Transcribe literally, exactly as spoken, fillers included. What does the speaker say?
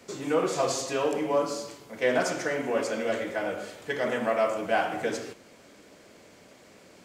You notice how still he was? Okay, and that's a trained voice. I knew I could kind of pick on him right off the bat because